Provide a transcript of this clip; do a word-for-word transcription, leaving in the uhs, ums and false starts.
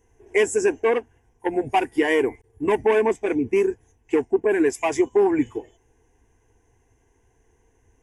este sector como un parqueadero. No podemos permitir que ocupen el espacio público.